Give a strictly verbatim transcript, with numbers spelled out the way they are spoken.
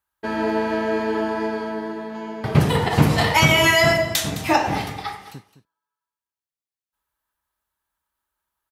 And cut.